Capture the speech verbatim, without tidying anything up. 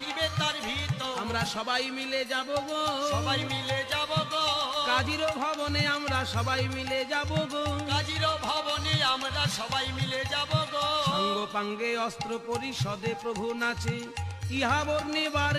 দিবে তার ভিতর আমরা সবাই মিলে যাব গো সবাই মিলে যাব গো কাজীর ভবনে আমরা সবাই মিলে যাব গো কাজীর ভবনে আমরা সবাই মিলে যাব গো সঙ্গ পাঙ্গে অস্ত্র পরিষদে প্রভু নাচে ইহা বর্ণিবার